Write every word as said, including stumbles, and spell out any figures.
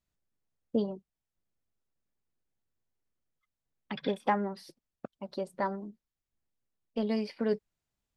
Sí, aquí estamos, aquí estamos. Que lo disfrutes.